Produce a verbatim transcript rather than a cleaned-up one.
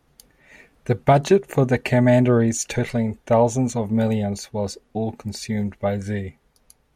The budget for the commanderies totaling thousands of millions was all consumed by Z.